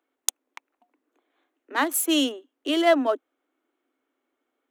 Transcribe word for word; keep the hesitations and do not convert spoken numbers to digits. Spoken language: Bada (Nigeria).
Masi ile mo